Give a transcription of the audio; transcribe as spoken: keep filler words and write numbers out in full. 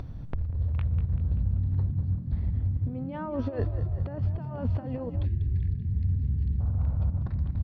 Меня уже достало салют.